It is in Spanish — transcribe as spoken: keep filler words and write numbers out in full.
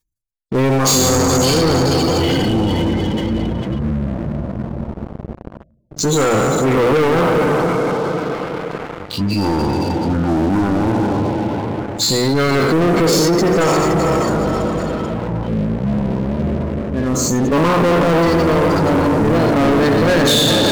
这是这个Señor, yo tengo que seguir esta pero si vamos a ver la